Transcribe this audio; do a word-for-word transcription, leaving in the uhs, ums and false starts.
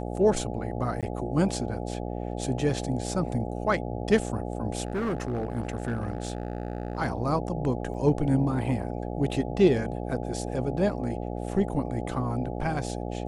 forcibly by a coincidence, suggesting something quite different from spiritual interference. I allowed the book to open in my hand, which it did at this evidently frequently conned passage.